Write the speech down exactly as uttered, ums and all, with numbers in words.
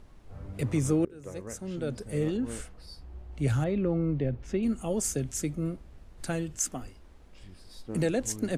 Episode sechshundertelf, die Heilung der zehn Aussätzigen, Teil zwei. In der letzten Episode